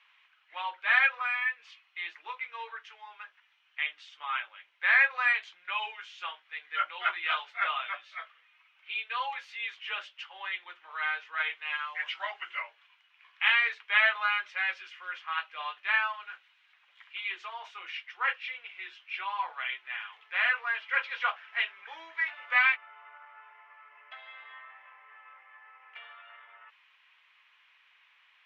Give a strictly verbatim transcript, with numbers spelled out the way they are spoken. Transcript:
while Badlands is looking over to him and smiling. Badlands knows something that nobody else does. He knows he's just toying with Mraz right now. It's rope-a-dope. As Badlands has his first hot dog down, he is also stretching his jaw right now. Badlands stretching his jaw and moving back.